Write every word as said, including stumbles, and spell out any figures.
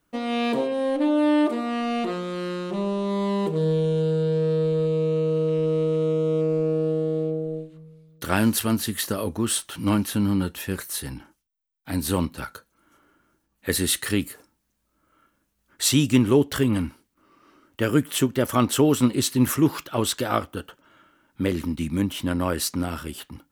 dreiundzwanzigster August neunzehnhundertvierzehn, ein Sonntag. Es ist Krieg. Sieg in Lothringen. Der Rückzug der Franzosen ist in Flucht ausgeartet, melden die Münchner Neuesten Nachrichten.